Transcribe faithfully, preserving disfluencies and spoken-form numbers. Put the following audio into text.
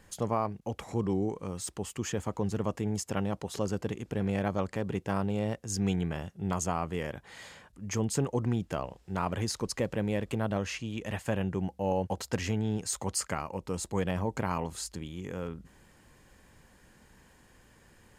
Znova odchodu z postu šéfa konzervativní strany a posléze tedy i premiéra Velké Británie zmiňme na závěr. Johnson odmítal návrhy skotské premiérky na další referendum o odtržení Skotska od Spojeného království.